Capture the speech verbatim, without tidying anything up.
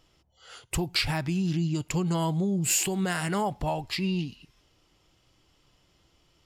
تو کبیری و تو ناموس، تو معنا پاکی.